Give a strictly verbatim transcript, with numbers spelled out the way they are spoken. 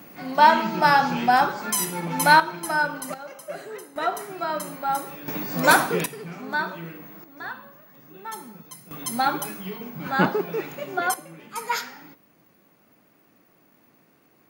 Mum, mum, mum. Mum, mum, mum. Mum, mum, mum. Mum, mum, mum, mum. Mum, mum, mum.